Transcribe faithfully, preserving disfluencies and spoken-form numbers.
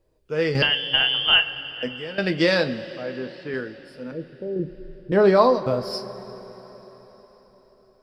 They have again and again by this series, and I suppose nearly all of us